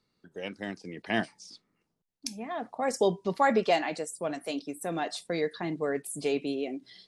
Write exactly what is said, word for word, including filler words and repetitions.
your grandparents and your parents. Yeah, of course. Well, before I begin, I just want to thank you so much for your kind words, J B, and